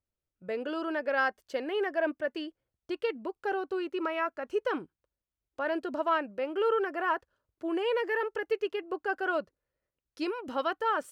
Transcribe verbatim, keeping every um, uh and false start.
बेङ्गलूरुनगरात् चेन्नैनगरं प्रति ticket book करोतु इति मया कथितम्, परन्तु भवान् बेङ्गलूरुनगरात् पुणेनगरं प्रति टिकेट् बुक् अकरोत्। किं भवता